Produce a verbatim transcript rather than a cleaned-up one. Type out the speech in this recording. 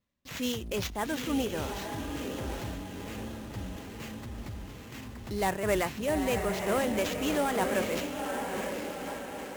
Sí, Estados Unidos. La revelación le costó el despido a la profesora.